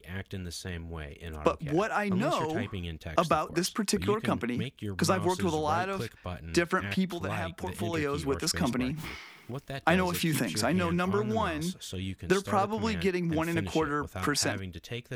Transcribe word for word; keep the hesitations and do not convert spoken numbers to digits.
act in the same way in AutoCAD. But what I know in text, about this particular company, because I've worked with a lot of different people that like have portfolios with this company, what that I know a few things. I know number one, so you can they're probably getting one and a quarter percent.